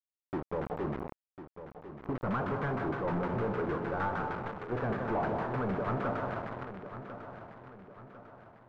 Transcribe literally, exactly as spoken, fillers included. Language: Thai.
ที่สามารถให้การถูกโจมตีเป็นประโยชน์ได้ด้วยการปล่อยให้มันย้อนกลับ